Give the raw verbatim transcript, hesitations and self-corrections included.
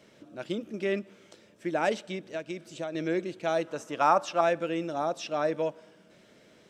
nach hinten gehen. Vielleicht gibt, ergibt sich eine Möglichkeit, dass die Ratsschreiberinnen, Ratsschreiber